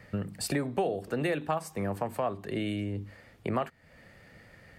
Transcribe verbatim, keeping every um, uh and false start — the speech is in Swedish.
Slog bort en del passningar framförallt i, i matchen.